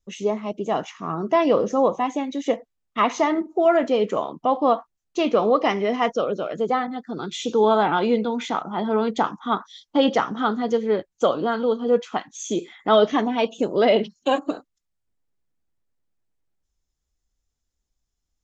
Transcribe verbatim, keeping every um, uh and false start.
时间还比较长，但有的时候我发现就是爬山坡的这种，包括这种，我感觉他走着走着，再加上他可能吃多了，然后运动少的话，他容易长胖。他一长胖，他就是走一段路他就喘气，然后我看他还挺累的。